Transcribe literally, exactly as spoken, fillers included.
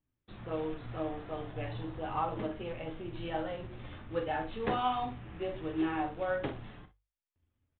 those those those veterans, to all of us here at C G L A. Without you all, this would not have worked.